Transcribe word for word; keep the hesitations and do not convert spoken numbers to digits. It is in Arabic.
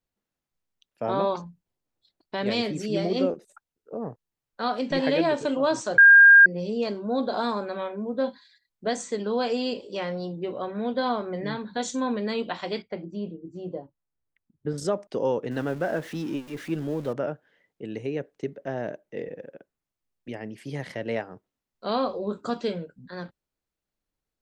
فاهمة؟ اه يعني فاهماه في دي في يعني. موضة في- اه اه انت في اللي حاجات هي في بتطلع. الوسط، اللي هي الموضة، اه انما الموضة بس اللي هو ايه يعني بيبقى موضة منها محتشمة ومنها يبقى حاجات تجديد جديدة. بالظبط اه. انما بقى في ايه، في الموضة بقى اللي هي بتبقى آه، يعني فيها خلاعة. اه والكاتنج انا